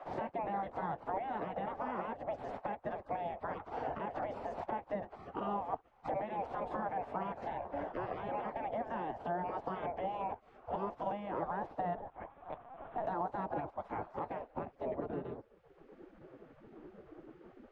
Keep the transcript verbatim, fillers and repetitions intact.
secondary threat. Marina, identify. I have to be suspected of committing a crime. I have to be suspected of committing some sort of infraction. I, I am not going to give that, sir, unless I am being lawfully arrested. Is that what's happening? Okay.